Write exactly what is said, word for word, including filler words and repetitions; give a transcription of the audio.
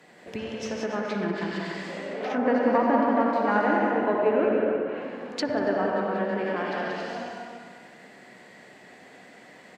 Să se vaccinează. Sunteți cumva pentru vaccinare cu copilul? Ce fel de vaccin vreți să-i faceți?